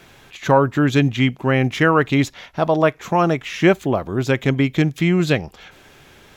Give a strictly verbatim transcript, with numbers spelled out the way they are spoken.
Chargers and Jeep Grand Cherokees have electronic shift levers that can be confusing.